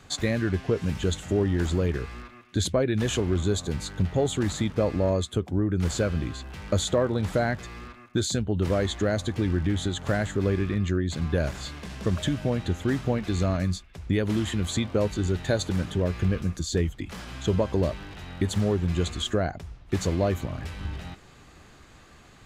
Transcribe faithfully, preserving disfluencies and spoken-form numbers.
standard equipment just four years later. Despite initial resistance, compulsory seatbelt laws took root in the seventies. A startling fact? This simple device drastically reduces crash-related injuries and deaths. From two-point to three-point designs, the evolution of seatbelts is a testament to our commitment to safety. So buckle up. It's more than just a strap. It's a lifeline.